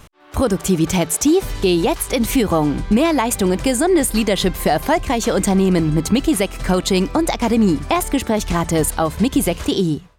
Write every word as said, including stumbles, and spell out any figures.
Produktivitätstief? Geh jetzt in Führung. Mehr Leistung und gesundes Leadership für erfolgreiche Unternehmen mit Micky Seck Coaching und Akademie. Erstgespräch gratis auf micky seck punkt de.